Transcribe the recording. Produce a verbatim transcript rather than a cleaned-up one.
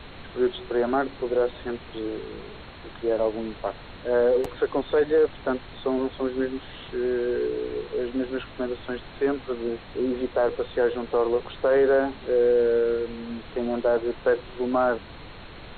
os produtos de pré-amar poderá sempre criar algum impacto. Uh, o que se aconselha, portanto, são, são os mesmos, uh, as mesmas recomendações de sempre, de evitar passear junto à orla costeira, uh, quem andar perto do mar